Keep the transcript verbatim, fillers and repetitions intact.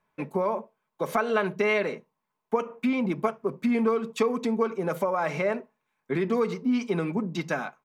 ko ko fallantere potpindi baɗɗo pindol cewtingol ina fawa hen ridoji ɗi ina guddita